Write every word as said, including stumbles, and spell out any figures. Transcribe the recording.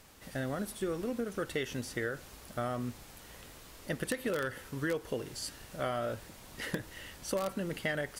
And I wanted to do a little bit of rotations here. Um, in particular, reel pulleys. Uh, so often in mechanics,